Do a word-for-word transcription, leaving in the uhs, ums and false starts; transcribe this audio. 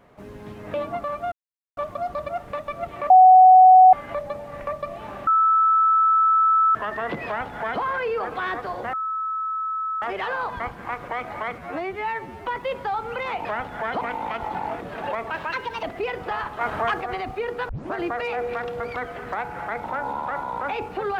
¡Ay, un pato! ¡Míralo! ¡Mira el patito, hombre! ¡A que me despierta! ¡A que me despierta, Felipe! ¡Esto lo